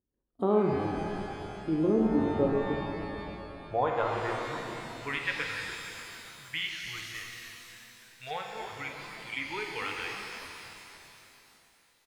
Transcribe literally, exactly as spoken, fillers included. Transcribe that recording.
আহ ইমান দুৰ্বলতা মই দাম কৰিছে পেলাইছোঁ বিষ হৈছে মই মোৰ ভৰিখন তুলিবই পৰা নাই